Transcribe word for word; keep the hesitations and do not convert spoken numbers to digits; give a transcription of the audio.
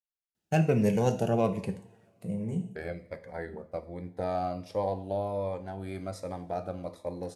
كلب من اللي هو اتدربه قبل كده، فاهمني؟ فهمتك، أيوه. طب وأنت إن شاء الله ناوي مثلا بعد ما تخلص